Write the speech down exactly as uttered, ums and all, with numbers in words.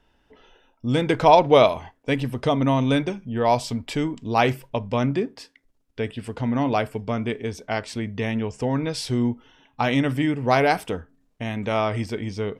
Linda Caldwell, thank you for coming on, Linda. You're awesome too. Life Abundant, thank you for coming on. Life Abundant is actually Daniel Thorness, who I interviewed right after, and uh, he's a, he's a